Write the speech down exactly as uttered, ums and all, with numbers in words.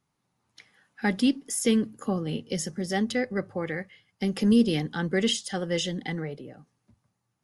Hardeep Singh Kohli is a presenter, reporter and comedian on British television and radio.